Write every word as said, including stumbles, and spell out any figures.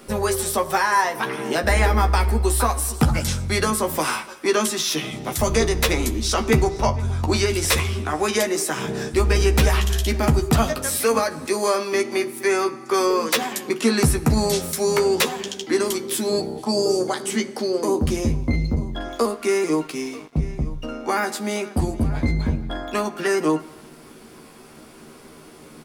ways to survive. Yeah, they are my back, we go socks. We don't suffer, we don't see shame. But forget the pain, champagne go pop. We ain't same, now we ain't side. You be a beer, deep out we talk. So I do what make me feel good. Me kill this a boo fool. We don't be too cool, watch me cool. Okay, okay, okay. Watch me cool. No play, no.